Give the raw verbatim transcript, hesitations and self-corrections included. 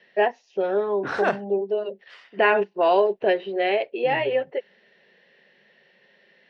Geração, como o mundo dá voltas, né. E aí eu te